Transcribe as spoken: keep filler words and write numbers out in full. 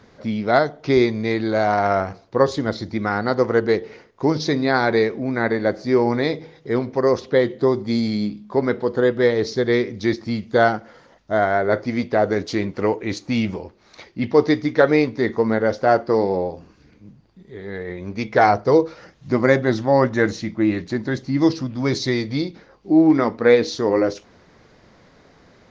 che nella prossima settimana dovrebbe consegnare una relazione e un prospetto di come potrebbe essere gestita uh, l'attività del centro estivo. Ipoteticamente, come era stato eh, indicato, dovrebbe svolgersi qui il centro estivo su due sedi, uno presso la